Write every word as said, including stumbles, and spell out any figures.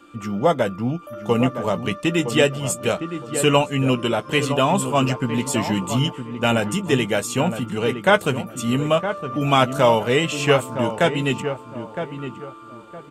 du Ouagadougou, connu pour abriter des djihadistes. Selon une note de la présidence rendue publique ce jeudi, dans la dite délégation figuraient quatre victimes, Oumar Traoré, chef de cabinet du